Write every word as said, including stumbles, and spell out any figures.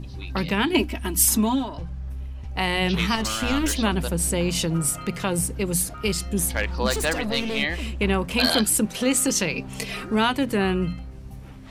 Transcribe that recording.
organic and small, um, had huge manifestations because it was it was Try to collect just everything really, here. you know, came from simplicity rather than